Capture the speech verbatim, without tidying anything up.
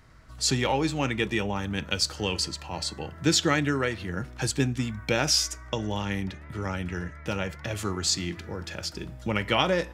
So you always want to get the alignment as close as possible. This grinder right here has been the best aligned grinder that I've ever received or tested. When I got it,